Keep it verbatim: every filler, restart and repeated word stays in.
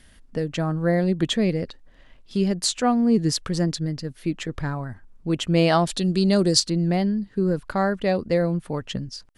Though John rarely betrayed it, he had strongly this presentiment of future power, which may often be noticed in men who have carved out their own fortunes.